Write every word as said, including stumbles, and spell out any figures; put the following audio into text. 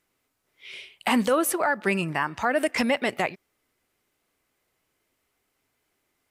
And those who are bringing them, part of the commitment that